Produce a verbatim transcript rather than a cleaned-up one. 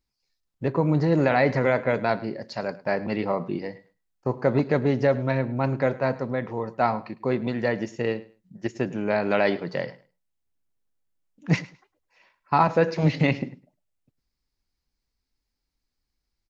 देखो, मुझे लड़ाई झगड़ा करना भी अच्छा लगता है, मेरी हॉबी है। तो कभी कभी जब मैं मन करता है तो मैं ढूंढता हूँ कि कोई मिल जाए जिससे जिससे ल- लड़ाई हो जाए। हाँ, सच में।